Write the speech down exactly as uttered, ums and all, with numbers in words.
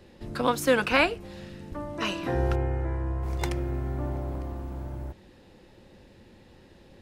Come home soon, okay? Bye.